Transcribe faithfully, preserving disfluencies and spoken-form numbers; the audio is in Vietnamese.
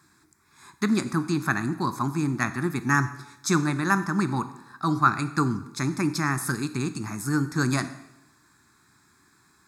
Tiếp nhận thông tin phản ánh của phóng viên Đài Tiếng nói Việt Nam, chiều ngày mười lăm tháng mười một, ông Hoàng Anh Tùng, Chánh Thanh tra Sở Y tế tỉnh Hải Dương thừa nhận